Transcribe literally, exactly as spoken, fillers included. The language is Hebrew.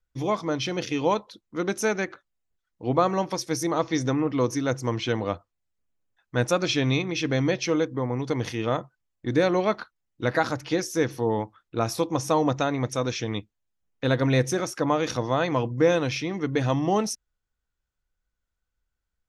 לברוח מאנשי מחירות, ובצדק. רובם לא מפספסים אף הזדמנות להוציא לעצמם שם רע. מהצד השני, מי שבאמת שולט באמנות המחירה, יודע לא רק לקחת כסף או לעשות מסע ומתן עם הצד השני, אלא גם לייצר הסכמה רחבה עם הרבה אנשים ובהמון